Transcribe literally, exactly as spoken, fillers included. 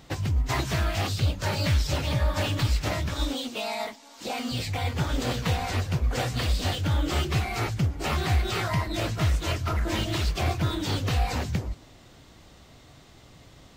Ja Miszka Gumiber, rozniesie Gumiber, ładny, ładny, polski pokój Miszka Gumiber.